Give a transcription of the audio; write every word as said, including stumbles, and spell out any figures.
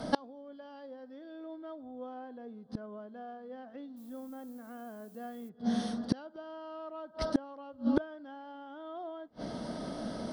إنه لا يذل من واليت ولا يعز من عاديت تباركت ربنا